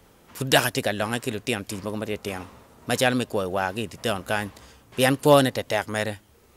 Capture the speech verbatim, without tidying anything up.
Fuda tika longa ki lu tiang ti ba ko ma tiang ma chal me ko wa ki ti ton kan pian po ne te tak mere